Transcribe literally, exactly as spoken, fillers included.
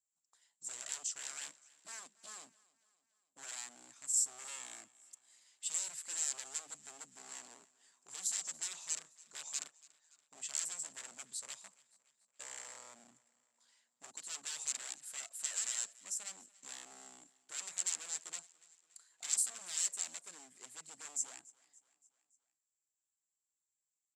زي قال شوية ام ام ويعني حسنا مش عارف كده بلان جدا جدا يعني، وفي نفس الوقت الجو حر جو حر ومش عايز انزل بره البيت بصراحة من كتر الجو حر يعني. فايه رأيك مثلا يعني تقول لي حاجة اعملها كده؟ انا اصلا من هواياتي عامة الفيديو جيمز يعني.